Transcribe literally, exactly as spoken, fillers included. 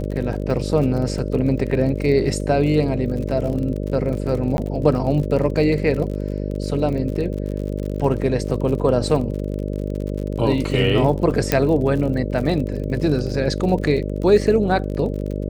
que las personas actualmente crean que está bien alimentar a un perro enfermo, o bueno, a un perro callejero, solamente porque les tocó el corazón. Okay. Y, y no porque sea algo bueno netamente, ¿me entiendes? O sea, es como que puede ser un acto